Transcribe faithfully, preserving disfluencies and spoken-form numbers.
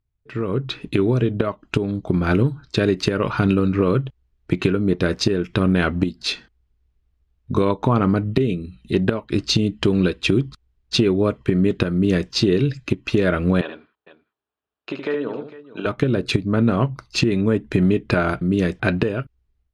road iwoto idok tung kumalo calo icito Hanlon road pi kilomita acel tone abic. Go kona mading idok icingi tung lacuc ci iwot pi mita mia acel ki pyera angwen. Ki kenyo loke lacuc manok ci ingwec pi mita mia adek